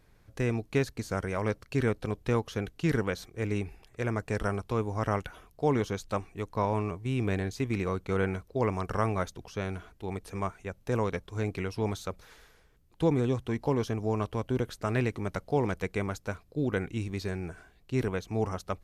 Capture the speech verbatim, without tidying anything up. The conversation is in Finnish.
Teemu Keskisarja, olet kirjoittanut teoksen Kirves, eli elämäkerran Toivo Harald Koljosesta, joka on viimeinen siviilioikeuden kuolemanrangaistukseen tuomitsema ja teloitettu henkilö Suomessa. Tuomio johtui Koljosen vuonna tuhatyhdeksänsataaneljäkymmentäkolme tekemästä kuuden ihmisen kirvesmurhasta.